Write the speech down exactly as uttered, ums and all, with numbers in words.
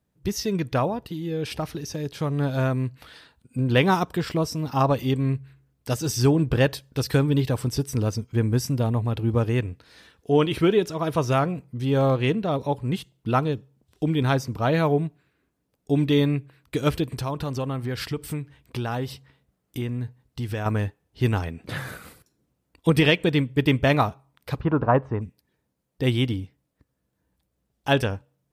bisschen gedauert. Die Staffel ist ja jetzt schon ähm, länger abgeschlossen, aber eben, das ist so ein Brett, das können wir nicht auf uns sitzen lassen. Wir müssen da noch mal drüber reden. Und ich würde jetzt auch einfach sagen, wir reden da auch nicht lange um den heißen Brei herum, um den geöffneten Towntown, sondern wir schlüpfen gleich in die Wärme hinein. Und direkt mit dem, mit dem Banger, Kapitel dreizehn, der Jedi. Alter,